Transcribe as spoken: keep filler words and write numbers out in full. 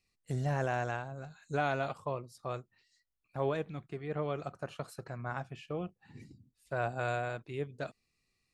لا لا لا لا لا لا خالص خالص. هو ابنه الكبير هو الأكتر شخص كان معاه في الشغل، فبيبدأ